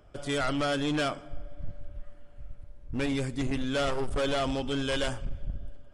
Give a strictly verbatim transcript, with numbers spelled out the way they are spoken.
أعمالنا من يهده الله فلا مضل له